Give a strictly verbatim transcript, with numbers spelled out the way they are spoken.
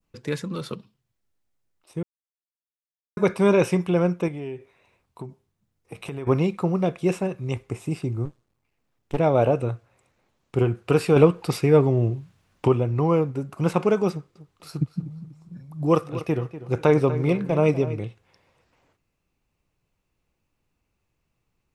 estoy haciendo eso. Sí, la cuestión era simplemente que cu- es que le poníais como una pieza en específico, que era barata, pero el precio del auto se iba como por las nubes de- con esa pura cosa. Entonces, Word al tiro. Gastabais dos mil, ganabais diez mil.